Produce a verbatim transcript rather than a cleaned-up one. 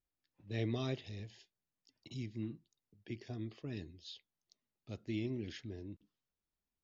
They might have even become friends, but the Englishman